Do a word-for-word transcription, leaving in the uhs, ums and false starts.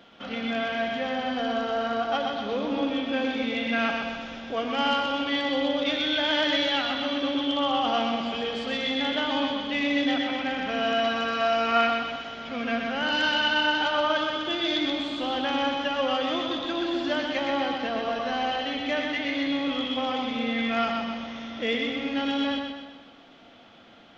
وما أمروا إلا ليعبدوا الله مخلصين له الدين حنفاء حنفاء ويقيموا الصلاة ويؤتوا الزكاة وذلك دين القيمة. إن